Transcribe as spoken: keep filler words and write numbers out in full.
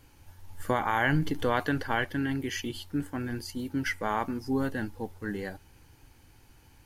Vor allem die dort enthaltenen Geschichten von den sieben Schwaben wurden populär.